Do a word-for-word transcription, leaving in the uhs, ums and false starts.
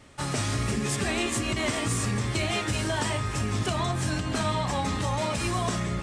In this craziness, you gave me life.